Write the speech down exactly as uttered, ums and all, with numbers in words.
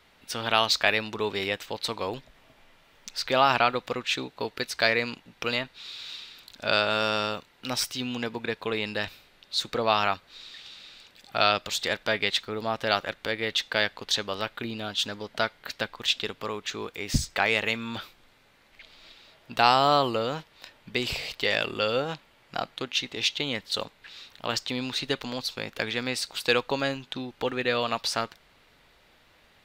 co hrál Skyrim, budou vědět, o co go. Skvělá hra, doporučuji koupit Skyrim úplně na Steamu nebo kdekoliv jinde. Superová hra. Prostě RPGčko, kdo máte rád RPGčka jako třeba Zaklínač nebo tak, tak určitě doporučuji i Skyrim. Dál bych chtěl natočit ještě něco, ale s tím mi musíte pomoct mi, takže mi zkuste do komentů pod video napsat,